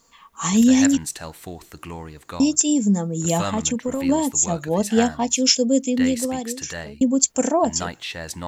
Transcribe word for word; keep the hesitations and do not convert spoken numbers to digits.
А я не, не дивно, я хочу поругаться, вот я хочу, чтобы ты мне говорил что-нибудь против.